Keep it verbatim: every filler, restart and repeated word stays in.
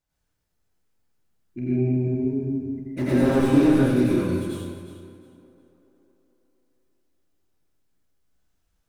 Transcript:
Mm, entre dos mil y tres mil kilómetros.